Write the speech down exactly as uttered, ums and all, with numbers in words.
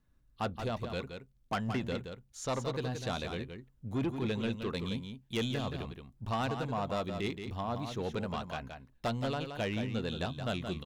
അധ്യാപകർ, പണ്ഡിതർ, സർവകലാശാലകൾ, ഗുരുകുലങ്ങൾ തുടങ്ങി എല്ലാവരും ഭാരതമാതാവിന്റെ ഭാവി ശോഭനമാക്കാൻ തങ്ങളാൽ കഴിയുന്നതെല്ലാം നൽകുന്നു.